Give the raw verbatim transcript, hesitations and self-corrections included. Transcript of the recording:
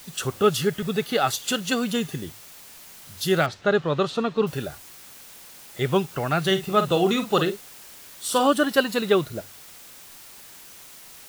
छोट झीटी को देखि आश्चर्य हो जाइथिली जे रास्तार प्रदर्शन करुथिला एवं टणा जाइथिबा दौड़ी उपरे सहजरे चली चली जाउथिला।